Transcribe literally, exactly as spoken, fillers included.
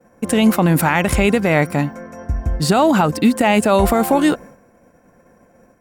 van hun vaardigheden werken. Zo houdt u tijd over voor uw